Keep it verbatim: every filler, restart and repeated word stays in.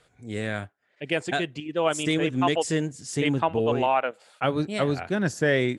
Yeah. Against a good uh, D, though. I mean, same with Mixon, same with Boyd. A lot of. I was, yeah. I was gonna say